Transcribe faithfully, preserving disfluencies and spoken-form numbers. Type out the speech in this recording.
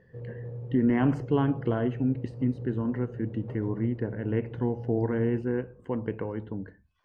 Die Nernst-Planck-Gleichung ist insbesondere für die Theorie der Elektrophorese von Bedeutung.